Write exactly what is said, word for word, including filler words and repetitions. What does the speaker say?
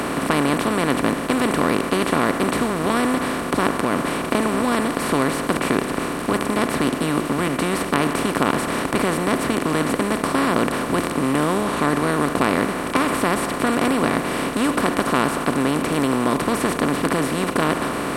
financial management, inventory, H R into one platform and one source of truth. With NetSuite, you reduce I T costs because NetSuite lives in the cloud with no hardware required, accessed from anywhere. You cut the cost of maintaining multiple systems because you've got